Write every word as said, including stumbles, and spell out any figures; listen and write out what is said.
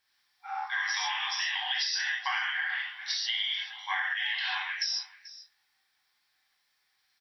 Arizona was the only state primary which Steve acquired any delegates.